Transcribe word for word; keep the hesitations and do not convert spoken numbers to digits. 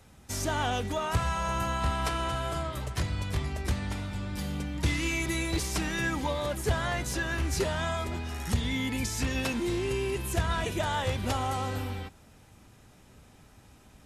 傻瓜，一定是我太逞强，一定是你太害怕。